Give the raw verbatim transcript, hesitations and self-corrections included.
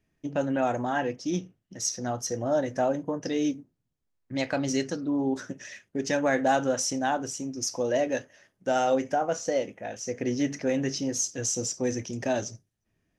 limpando meu armário aqui, nesse final de semana e tal, eu encontrei minha camiseta do... Eu tinha guardado assinado, assim, dos colegas da oitava série, cara. Você acredita que eu ainda tinha es- essas coisas aqui em casa?